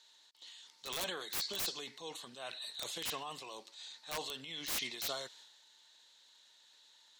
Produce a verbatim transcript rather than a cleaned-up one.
The letter, explicitly pulled from that official envelope, held the news she desired.